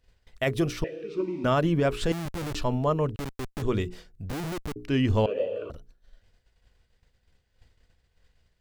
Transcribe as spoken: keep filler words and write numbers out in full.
একজন শক্তিশালী নারী ব্যবসায়ী সম্মান অর্জন করতে হলে দৃঢ় প্রত্যয়ী হওয়া দরকার।